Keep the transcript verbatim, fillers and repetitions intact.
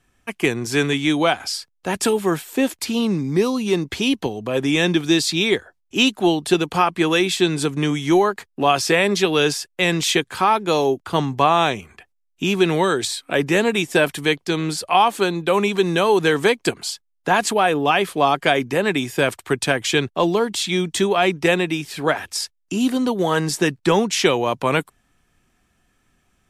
Americans in the U S That's over fifteen million people by the end of this year, equal to the populations of New York, Los Angeles, and Chicago combined. Even worse, identity theft victims often don't even know they're victims. That's why LifeLock Identity Theft Protection alerts you to identity threats, even the ones that don't show up on a